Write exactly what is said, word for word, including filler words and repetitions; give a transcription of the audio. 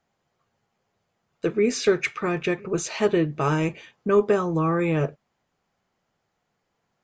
The research project was headed by Nobel laureate